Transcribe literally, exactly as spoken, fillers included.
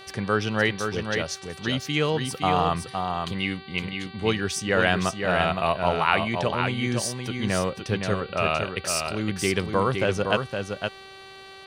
conversion rates conversion with rates just with three just fields. Three fields. Um, um, can you, you, can you will your C R M, your C R M uh, uh, allow you to allow only use, to only use you know to, to, to, uh, to uh, exclude, exclude date of birth, date as, of birth a, as a